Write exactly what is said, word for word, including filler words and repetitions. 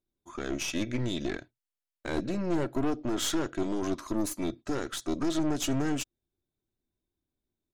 Хающие гнили. Один неаккуратный шаг и может хрустнуть так, что даже начинающий